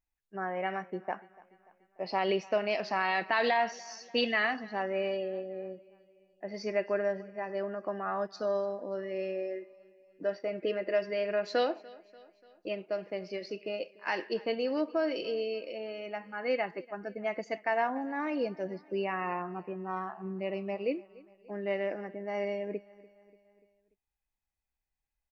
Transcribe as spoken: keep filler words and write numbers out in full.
Madera maciza. O sea, listones, o sea, tablas finas, o sea, de, no sé si recuerdo, si era de uno coma ocho o de dos centímetros de grosor. Y entonces yo sí que al- hice el dibujo y eh, las maderas de cuánto tenía que ser cada una y entonces fui a una tienda, un Leroy Merlin, un Leroy- una tienda de